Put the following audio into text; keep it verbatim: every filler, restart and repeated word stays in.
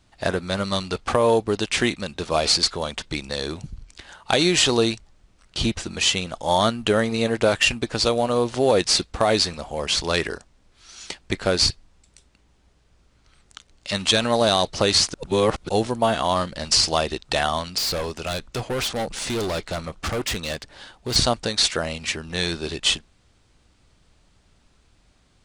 At a minimum, the probe or the treatment device is going to be new. I usually keep the machine on during the introduction because I want to avoid surprising the horse later. Because, and generally I'll place the whip over my arm and slide it down so that I, the horse won't feel like I'm approaching it with something strange or new that it should